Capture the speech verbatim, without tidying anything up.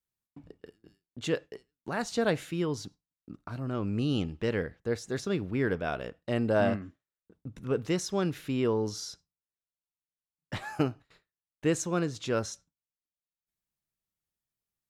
Je- Last Jedi feels, I don't know, mean, bitter. There's there's something weird about it, and uh, mm. but this one feels. This one is just